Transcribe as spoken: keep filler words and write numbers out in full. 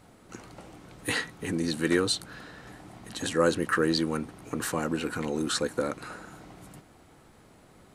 in these videos. It just drives me crazy when, when fibers are kind of loose like that.